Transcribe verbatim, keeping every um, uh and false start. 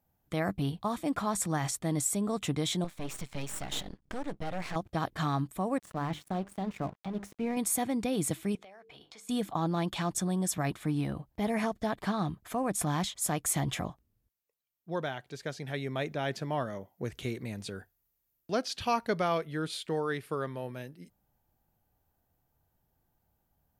Therapy often costs less than a single traditional face-to-face session. Go to betterhelp.com forward slash Psych Central and experience seven days of free therapy to see if online counseling is right for you. BetterHelp.com forward slash Psych Central. We're back discussing How You Might Die Tomorrow with Kate Manzer. Let's talk about your story for a moment.